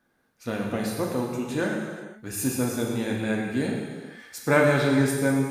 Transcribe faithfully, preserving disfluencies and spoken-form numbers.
Znają Państwo to uczucie? Wysysa ze mnie energię, sprawia, że jestem